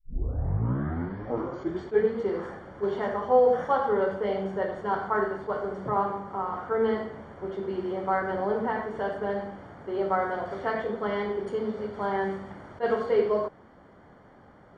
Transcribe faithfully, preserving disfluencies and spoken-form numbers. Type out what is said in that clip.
thirty-two, which has a whole plethora of things that is not part of this wetlands prom, uh, permit, which would be the environmental impact assessment, the environmental protection plan, contingency plan, federal state local